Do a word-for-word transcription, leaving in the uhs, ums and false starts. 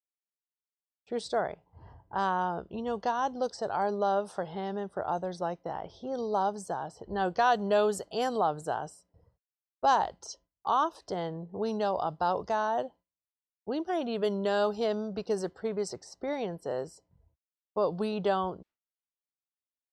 True story. Uh, you know, God looks at our love for him and for others like that. He loves us. Now, God knows and loves us, but often we know about God. We might even know him because of previous experiences, but we don't